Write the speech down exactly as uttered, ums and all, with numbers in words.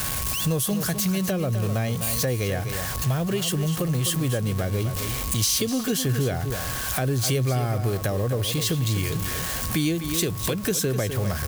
नसुं खाथिनि दालान लुनाय जायगाया माबोरै सुबुंफोरनि सुबिदानि बागै इसेबो गोसो होआ आरो जेब्लाबो दावराव दावसि सोमजियो बेयो जोबोद गोसो बायथावना।